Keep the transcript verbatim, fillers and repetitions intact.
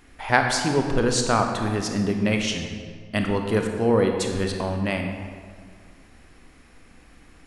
Perhaps he will put a stop to his indignation and will give glory to his own name.